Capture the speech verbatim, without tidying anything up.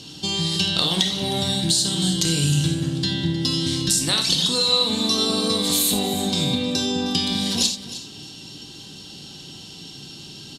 On a warm summer day, it's not the glow of a full